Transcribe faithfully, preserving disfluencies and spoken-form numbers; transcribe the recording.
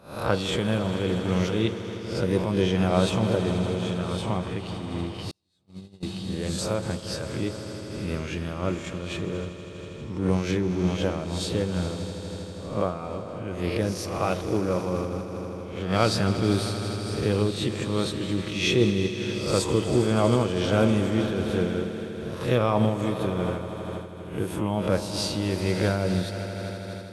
traditionnel en vrai, les boulangeries. Ça dépend des générations. Tu as des nouvelles générations après qui, qui sont mis et qui aiment ça, enfin qui s'appliquent. Et en général, tu vas chez le boulanger ou boulangère à l'ancienne, euh, bah, le vegan, c'est pas trop leur. Euh, en général, c'est un peu stéréotype, tu vois, ce que je dis, ou cliché, mais ça se retrouve énormément. J'ai jamais vu, de, de, très rarement vu de, de flan, pâtissier, vegan.